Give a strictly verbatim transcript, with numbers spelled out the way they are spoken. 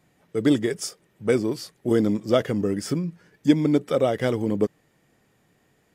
በቢል ጌትስ ቤዞስ ወይንም ዛከንበርግ ስም የምንጠራ ካልሆነ